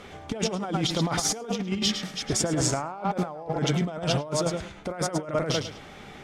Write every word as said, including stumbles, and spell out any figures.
que a jornalista Marcela Diniz, especializada na obra de Guimarães Rosa, traz agora para a gente.